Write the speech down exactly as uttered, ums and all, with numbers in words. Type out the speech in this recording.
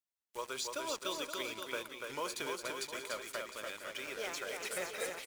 Well, there's still a building, but most of it went to make up Franklin Energy, that's right.